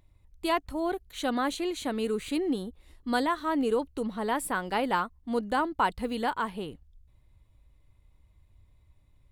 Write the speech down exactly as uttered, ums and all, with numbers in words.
त्या थोर क्षमाशील शमीऋषींनी मला हा निरोप तुम्हाला सांगायला मुद्दाम पाठविलं आहे.